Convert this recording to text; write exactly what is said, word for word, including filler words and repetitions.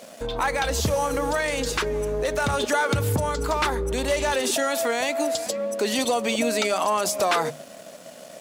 I gotta show them the range. They thought I was driving a foreign car. Do they got insurance for ankles? Cause you gon' be using your OnStar.